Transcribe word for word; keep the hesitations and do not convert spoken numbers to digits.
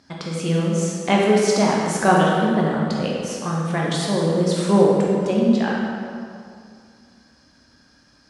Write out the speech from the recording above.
At his heels, every step Scarlet Pimpernel takes on French soil is fraught with danger.